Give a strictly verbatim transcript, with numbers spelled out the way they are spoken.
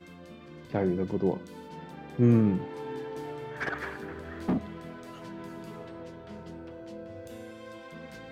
下雨的不多。嗯。